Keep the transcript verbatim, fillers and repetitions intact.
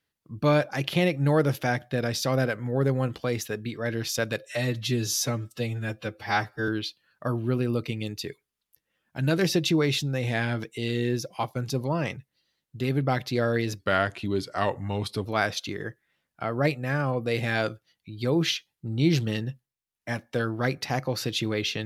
but I can't ignore the fact that I saw that at more than one place that beat writers said that edge is something that the Packers are really looking into. Another situation they have is offensive line. David Bakhtiari is back. He was out most of last year. Uh, right now, they have Yosh Nijman at their right tackle situation.